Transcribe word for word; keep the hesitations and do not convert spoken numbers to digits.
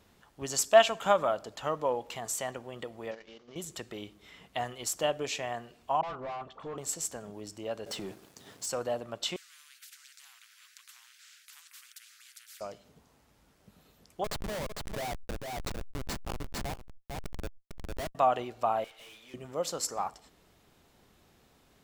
With a special cover, the turbo can send wind where it needs to be and establish an all-round cooling system with the other two, so that the material Sorry. What's more to that, that the body via a universal slot.